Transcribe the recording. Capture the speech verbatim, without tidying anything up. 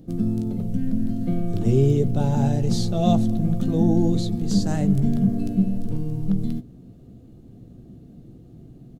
Lay your body soft and close beside me.